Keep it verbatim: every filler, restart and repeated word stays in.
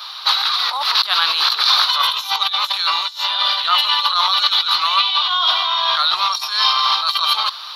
όπου και αν ανήκει. Σε αυτούς τους κοντινούς καιρούς, οι άνθρωποι του Ραμάδαν και των Τεχνών καλούμαστε να σταθούμε